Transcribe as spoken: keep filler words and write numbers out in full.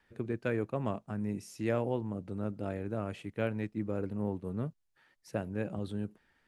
bir detay yok ama hani siyah olmadığına dair de aşikar net ibarelerin olduğunu sen de az önce